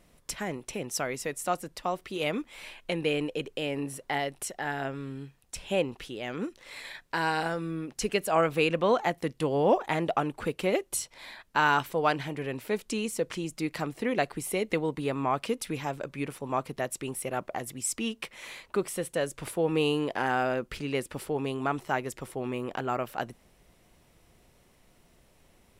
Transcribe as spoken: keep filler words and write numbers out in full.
ten, ten, sorry. So it starts at twelve p.m. and then it ends at um, ten p.m. Um, tickets are available at the door and on Quicket uh, for one hundred fifty. So please do come through. Like we said, there will be a market. We have a beautiful market that's being set up as we speak. Cook Sisters performing, uh, Pilile is performing, Mam Thug is performing, a lot of other